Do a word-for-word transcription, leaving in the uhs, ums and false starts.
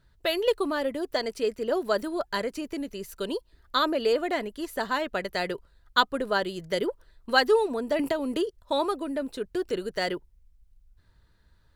పెండ్లికుమారుడు తన చేతిలో వధువు అరచేతిని తీసుకుని ఆమె లేవడానికి సహాయపడతాడు అప్పుడు వారు ఇద్దరూ, వధువు ముందంట ఉండి హోమగుండం చుట్టూ తిరుగుతారు.